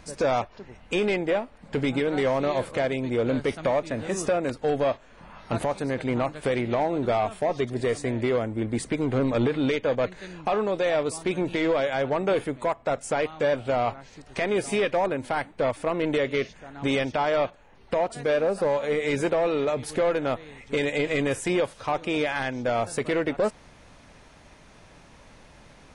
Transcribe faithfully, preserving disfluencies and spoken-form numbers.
Uh, in India to be given the honor of carrying the Olympic torch, and his turn is over. Unfortunately, not very long uh, for Digvijay Singh Deo, and we'll be speaking to him a little later. But Arunodaya, I was speaking to you. I, I wonder if you got that sight there. Uh, can you see it all? In fact, uh, from India Gate, the entire torch bearers, or is it all obscured in a in, in, in a sea of khaki and uh, security personnel?